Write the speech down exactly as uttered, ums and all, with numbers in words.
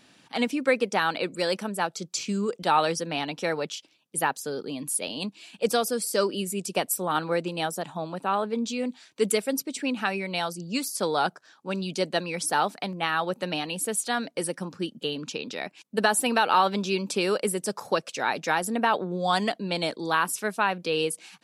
And if you break it down, it really comes out to two dollars a manicure, which is absolutely insane. It's also so easy to get salon-worthy nails at home with Olive and June. The difference between how your nails used to look when you did them yourself and now with the Mani system is a complete game changer. The best thing about Olive and June, too, is it's a quick dry. Dries in about one minute, lasts for five days,